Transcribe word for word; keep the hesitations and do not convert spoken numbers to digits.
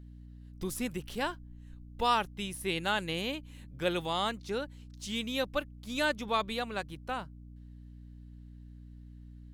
तुसें दिक्खेआ भारती सैना ने गलवान च चीनियें पर कि'यां जवाबी हमला कीता?